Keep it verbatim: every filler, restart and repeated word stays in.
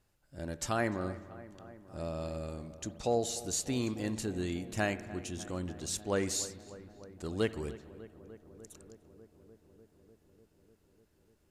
and a timer uh, to pulse the steam into the tank, which is going to displace the liquid.